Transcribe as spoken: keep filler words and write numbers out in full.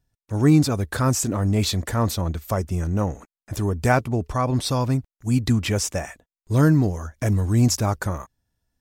Marines are the constant our nation counts on to fight the unknown. And through adaptable problem solving, we do just that. Learn more at marines dot com.